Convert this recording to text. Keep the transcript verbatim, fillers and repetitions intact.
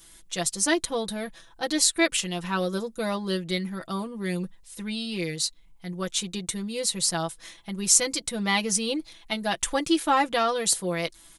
just as I told her, a description of how a little girl lived in her own room three years, and what she did to amuse herself, and we sent it to a magazine and got twenty-five dollars for it.